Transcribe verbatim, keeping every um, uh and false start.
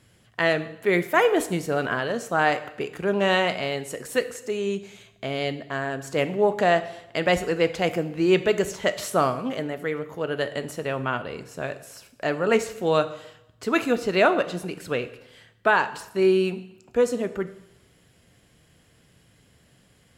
Um, very famous New Zealand artists like Beck Runga and six sixty and um, Stan Walker, and basically they've taken their biggest hit song and they've re-recorded it in Te Reo Māori. So it's a release for Te Wiki o Te Reo, which is next week. But the person who pro-